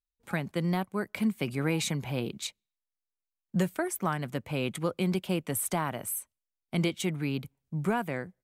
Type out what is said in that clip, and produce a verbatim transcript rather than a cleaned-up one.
print the network configuration page. The first line of the page will indicate the status, and it should read Brother